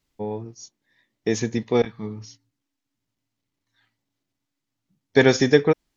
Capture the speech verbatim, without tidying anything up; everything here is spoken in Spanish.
juegos, ese tipo de juegos. Pero sí te acuerdas.